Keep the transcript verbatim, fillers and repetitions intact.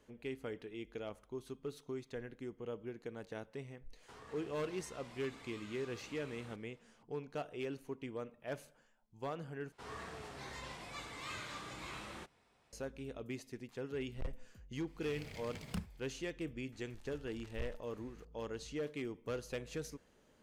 MKI fighter aircraft को super Sukhoi standard के ऊपर अपग्रेड करना चाहते हैं और इस अपग्रेड के लिए रशिया ने हमें उनका A L forty one F one hundred जैसा कि अभी स्थिति चल रही है, यूक्रेन और रशिया के बीच जंग चल रही है और और रशिया के ऊपर सैंक्शंस